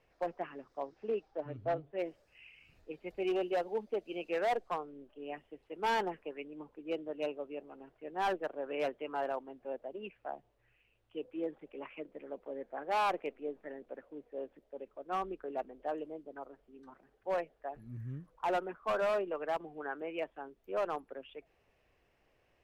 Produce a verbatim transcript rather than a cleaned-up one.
expuestas a los conflictos. Uh-huh. Entonces, este, este nivel de angustia tiene que ver con que hace semanas que venimos pidiéndole al gobierno nacional que revea el tema del aumento de tarifas, que piense que la gente no lo puede pagar, que piense en el perjuicio del sector económico, y lamentablemente no recibimos respuestas. Uh-huh. A lo mejor hoy logramos una media sanción a un proyecto